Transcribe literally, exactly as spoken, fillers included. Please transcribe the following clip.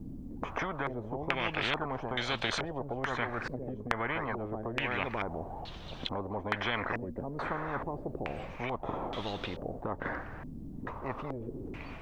Чуть даже суховато. Я думаю, что из этой сливы получится отличное варенье, даже по виду. Возможно, и джем какой-то. Вот. Так.